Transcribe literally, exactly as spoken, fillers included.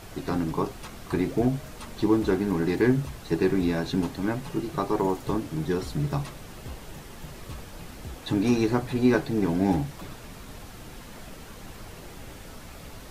있다는 것, 그리고 기본적인 원리를 제대로 이해하지 못하면 풀기 까다로웠던 문제였습니다. 전기기사 필기 같은 경우